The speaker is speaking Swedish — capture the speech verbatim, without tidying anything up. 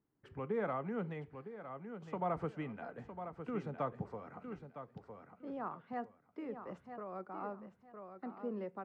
explodera av njutning, så bara försvinner det. Så bara försvinner Tusen tack på förhand. Tusen tack på förhand. Ja, helt typiskt fråga av en kvinnlig